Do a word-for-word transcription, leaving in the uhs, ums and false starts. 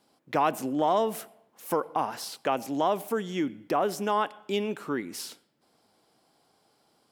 God's love for us, God's love for you does not increase